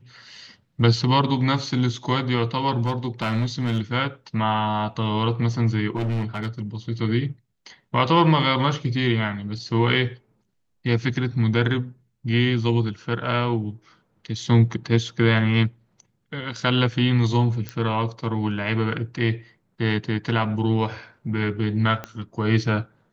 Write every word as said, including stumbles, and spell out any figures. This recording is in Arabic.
بس برضو بنفس السكواد يعتبر برضو بتاع الموسم اللي فات، مع تغيرات مثلا زي اولمو والحاجات البسيطة دي. يعتبر ما غيرناش كتير يعني، بس هو ايه، هي فكرة مدرب جه ظبط الفرقة، وتحسهم تحسه كده يعني ايه، آه، خلى فيه نظام في الفرقة أكتر، واللعيبة بقت ايه، ت- ت- تلعب بروح ب- بدماغ كويسة.